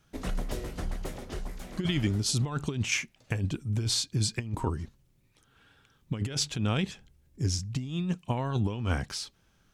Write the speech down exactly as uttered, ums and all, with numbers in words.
Good evening. This is Mark Lynch, and this is Inquiry. My guest tonight is Dean R. Lomax.